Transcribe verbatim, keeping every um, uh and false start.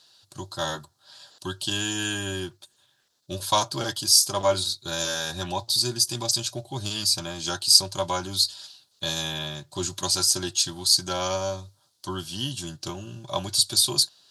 para o cargo. Porque um fato é que esses trabalhos é, remotos eles têm bastante concorrência, né? Já que são trabalhos é, cujo processo seletivo se dá por vídeo, então há muitas pessoas